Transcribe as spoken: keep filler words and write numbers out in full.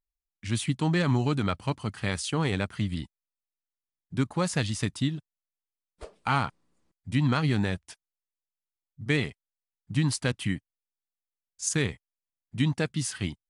Je suis tombé amoureux de ma propre création et elle a pris vie. De quoi s'agissait-il? A. D'une marionnette. B. D'une statue. C. D'une tapisserie.